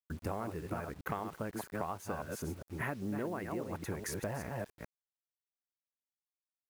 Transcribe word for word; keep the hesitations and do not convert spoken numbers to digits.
daunted by the complex process and had no idea what to expect.